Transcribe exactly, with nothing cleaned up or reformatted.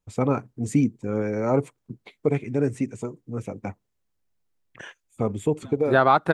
بس انا نسيت، آه، عارف. فرق ان انا نسيت اصلا إن انا سالتها، فبالصدفه كده. دي بعت